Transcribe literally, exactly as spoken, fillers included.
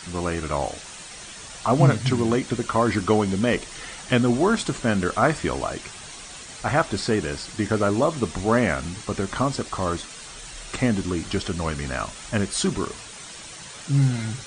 relate at all. I want mm-hmm. it to relate to the cars you're going to make. And the worst offender, I feel like, I have to say this, because I love the brand, but their concept cars, candidly, just annoy me now. And it's Subaru. Mm.